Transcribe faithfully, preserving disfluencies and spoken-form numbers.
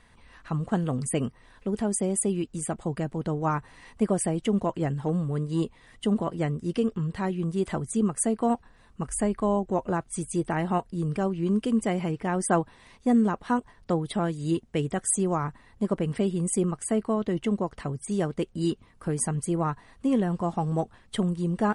坎昆龍城。路透社四月二十號嘅報道話，呢個使中國人好唔滿意，中國人已經唔太願意投資墨西哥。墨西哥國立自治大學研究院經濟系教授恩納克·杜塞爾·貝德斯話，呢個並非顯示墨西哥對中國投資有敵意，佢甚至話呢兩個項目從嚴格